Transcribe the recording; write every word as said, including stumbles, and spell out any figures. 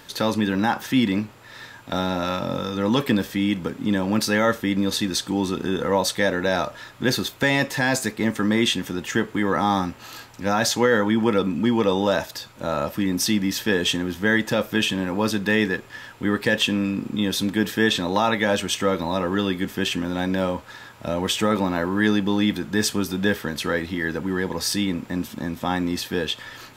It tells me they're not feeding. Uh, they're looking to feed, but you know, once they are feeding, you'll see the schools are all scattered out. But this was fantastic information for the trip we were on. I swear we would have we would have left uh, if we didn't see these fish, and it was very tough fishing. And it was a day that we were catching, you know, some good fish, and a lot of guys were struggling. A lot of really good fishermen that I know uh, were struggling. I really believe that this was the difference right here, that we were able to see and, and, and find these fish.